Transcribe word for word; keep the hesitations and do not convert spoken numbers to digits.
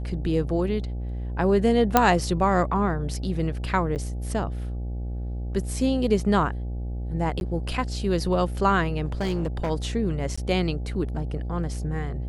could be avoided, I would then advise to borrow arms even if cowardice itself. But seeing it is not, and that it will catch you as well flying and playing the poltroon as standing to it like an honest man,